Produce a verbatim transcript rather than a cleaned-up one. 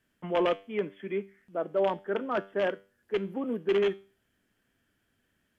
وڵاتیان سووری بەردەوامکردنا سەر کردبوون و درێژ